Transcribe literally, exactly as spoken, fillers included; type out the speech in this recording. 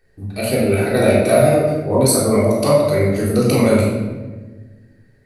آخر حاجة لعبتها خالص قبل ما أبطل كان فضلت مهاجم.